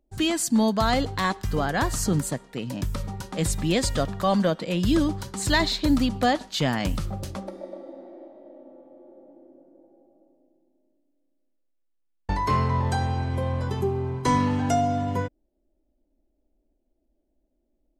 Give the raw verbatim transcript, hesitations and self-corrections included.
S B S mobile app द्वारा सुन सकते हैं। S B S dot com dot A you slash Hindi पर जाएं।